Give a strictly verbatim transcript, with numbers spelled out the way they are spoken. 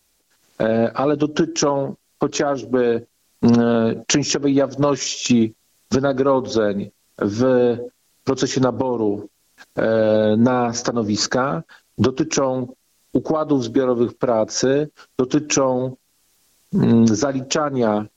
ale dotyczą chociażby częściowej jawności wynagrodzeń w procesie naboru na stanowiska, dotyczą układów zbiorowych pracy, dotyczą zaliczania